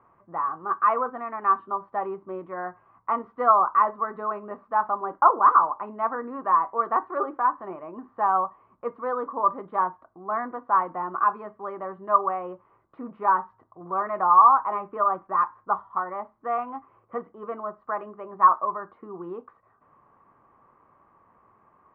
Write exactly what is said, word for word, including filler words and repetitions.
them. I was an international studies major, and still, as we're doing this stuff, I'm like, oh, wow, I never knew that, or that's really fascinating. So it's really cool to just learn beside them. Obviously, there's no way to just learn it all, and I feel like that's the hardest thing, because even with spreading things out over two weeks,